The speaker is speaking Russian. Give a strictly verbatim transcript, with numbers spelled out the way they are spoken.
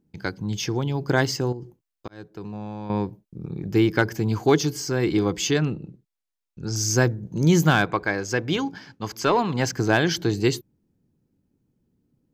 никак ничего не украсил, поэтому да и как-то не хочется, и вообще за... не знаю, пока я забил, но в целом мне сказали, что здесь